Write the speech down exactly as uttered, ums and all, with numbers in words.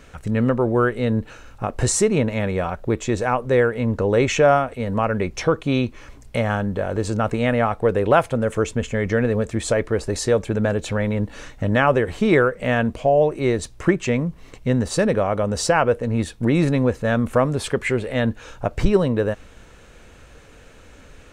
If you remember, we're in uh, Pisidian Antioch, which is out there in Galatia, in modern-day Turkey. And uh, this is not the Antioch where they left on their first missionary journey. They went through Cyprus, they sailed through the Mediterranean, and now they're here. And Paul is preaching in the synagogue on the Sabbath, and he's reasoning with them from the scriptures and appealing to them.